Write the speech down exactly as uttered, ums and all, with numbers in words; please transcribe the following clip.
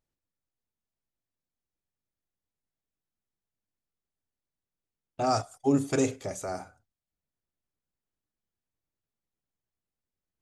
Ah, full fresca esa.